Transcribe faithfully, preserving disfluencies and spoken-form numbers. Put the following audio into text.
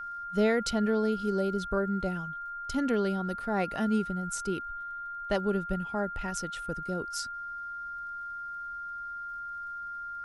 There tenderly he laid his burden down, tenderly on the crag uneven and steep, that would have been hard passage for the goats.